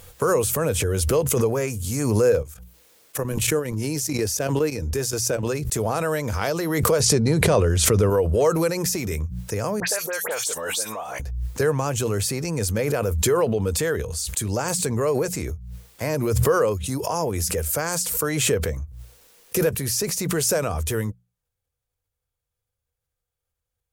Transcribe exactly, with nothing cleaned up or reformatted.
Burrow's furniture is built for the way you live. From ensuring easy assembly and disassembly to honoring highly requested new colors for their award-winning seating, they always have their customers in mind. Their modular seating is made out of durable materials to last and grow with you. And with Burrow, you always get fast, free shipping. Get up to sixty percent off during